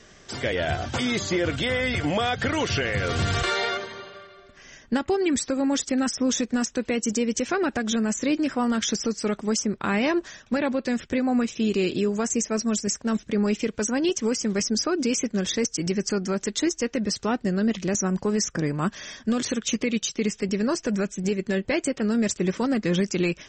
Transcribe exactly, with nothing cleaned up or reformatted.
И Сергей Макрушин. Напомним, что вы можете нас слушать на сто пять и девять эф эм, а также на средних волнах шестьсот сорок восемь а эм. Мы работаем в прямом эфире, и у вас есть возможность к нам в прямой эфир позвонить. восемь восемьсот десять ноль шесть девятьсот двадцать шесть. Это бесплатный номер для звонков из Крыма. ноль сорок четыре четыреста девяносто двадцать девять ноль пять. Это номер телефона для жителей